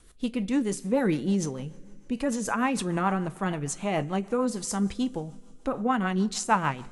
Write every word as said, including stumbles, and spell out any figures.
He could do this very easily, because his eyes were not on the front of his head like those of some people, but one on each side.